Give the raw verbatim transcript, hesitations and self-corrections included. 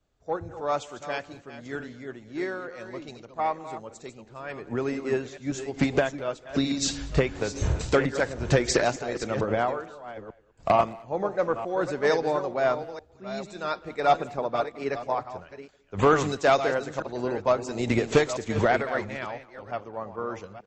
important for us for tracking from year to year to year and looking at the problems and what's taking time. It really is useful feedback to us. Please take the thirty seconds it takes to estimate the number of hours. Um, homework number four is available on the web. Please do not pick it up until about eight o'clock tonight. The version that's out there has a couple of little bugs that need to get fixed. If you grab it right now, you'll have the wrong version.